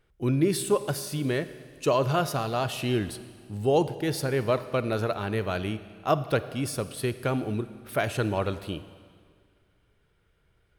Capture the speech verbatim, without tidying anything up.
انیس سو اسی میں چودہ سالہ شیلڈز ووگ کے سرِ ورق پر نظر آنے والی اب تک کی سب سے کم عمر فیشن ماڈل تھیں۔